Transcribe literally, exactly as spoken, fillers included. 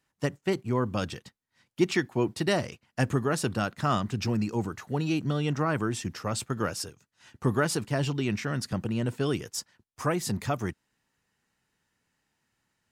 that fit your budget. Get your quote today at Progressive dot com to join the over twenty-eight million drivers who trust Progressive. Progressive Casualty Insurance Company and Affiliates. Price and coverage.